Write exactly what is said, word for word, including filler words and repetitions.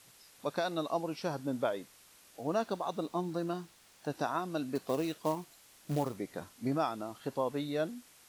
وكأن الأمر يشاهد من بعيد. وهناك بعض الأنظمة تتعامل بطريقة مربكة، بمعنى خطابيا